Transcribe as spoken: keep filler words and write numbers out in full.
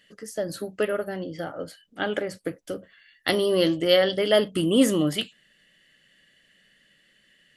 que están súper organizados al respecto a nivel de- del alpinismo, ¿sí?